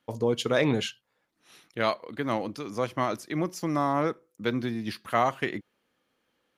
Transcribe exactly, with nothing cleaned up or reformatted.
auf Deutsch oder Englisch. Ja, genau. Und, äh, sage ich mal, als emotional, wenn dir die Sprache